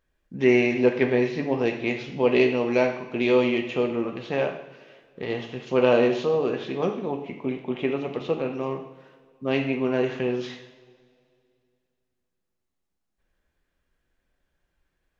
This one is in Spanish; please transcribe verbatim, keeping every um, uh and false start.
de lo que me decimos de que es moreno, blanco, criollo, cholo, lo que sea, este, fuera de eso, es igual que como que cual- cualquier otra persona, no, no hay ninguna diferencia.